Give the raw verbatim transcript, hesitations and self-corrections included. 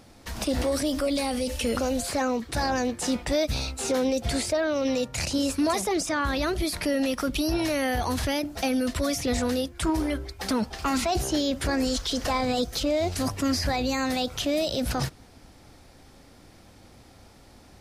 C'est pour rigoler avec eux. Comme ça, on parle un petit peu. Si on est tout seul, on est triste. Moi, ça me sert à rien puisque mes copines, euh, en fait, elles me pourrissent la journée tout le temps. En fait, c'est pour discuter avec eux, pour qu'on soit bien avec eux et pour